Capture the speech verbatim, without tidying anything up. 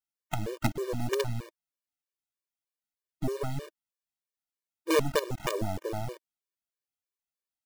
เรื่องเรื่อง